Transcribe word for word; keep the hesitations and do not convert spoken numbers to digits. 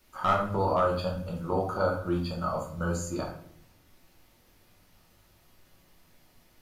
Humble origin in Lorca region of Murcia.